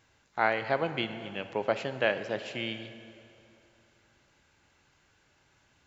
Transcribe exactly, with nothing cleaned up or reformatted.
I haven't been in a profession that is actually